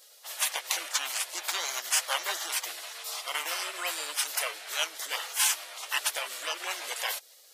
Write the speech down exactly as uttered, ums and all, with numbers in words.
The coaches, the games, and the history, and it all rolls into one place. It's the Rolling with the